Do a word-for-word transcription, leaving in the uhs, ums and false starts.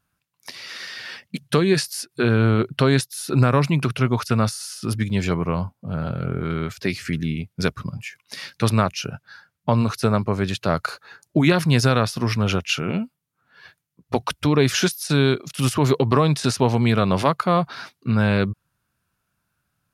I to jest, to jest narożnik, do którego chce nas Zbigniew Ziobro w tej chwili zepchnąć. To znaczy, on chce nam powiedzieć tak, ujawnię zaraz różne rzeczy, po której wszyscy, w cudzysłowie, obrońcy Sławomira Nowaka